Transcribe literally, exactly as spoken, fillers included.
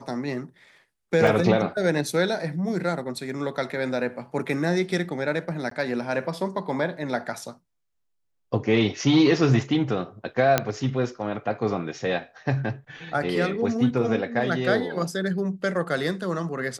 también. Pero acá Claro, dentro claro. de Venezuela es muy raro conseguir un local que venda arepas, porque nadie quiere comer arepas en la calle. Las arepas son para comer en la casa. Ok, sí, eso es distinto. Acá, pues sí puedes comer tacos donde sea. Aquí Eh, algo muy Puestitos de la común en la calle calle va a o... ser es un perro caliente o una hamburguesa